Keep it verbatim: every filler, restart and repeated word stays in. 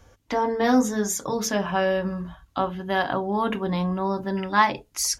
Don Mills is also home of the award-winning Northern Lights